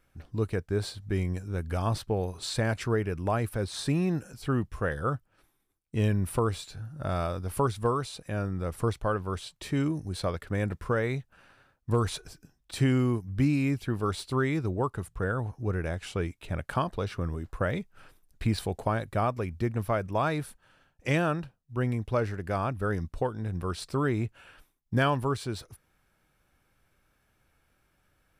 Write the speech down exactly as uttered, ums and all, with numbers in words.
look at this being the gospel-saturated life as seen through prayer. In first, uh, the first verse and the first part of verse two, we saw the command to pray. Verse two b through verse three, the work of prayer, what it actually can accomplish when we pray. Peaceful, quiet, godly, dignified life, and bringing pleasure to God, very important in verse three. Now in verses